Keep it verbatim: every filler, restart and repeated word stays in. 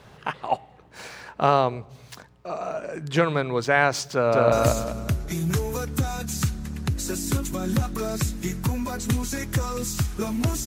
How? Um, uh, gentleman was asked... Uh,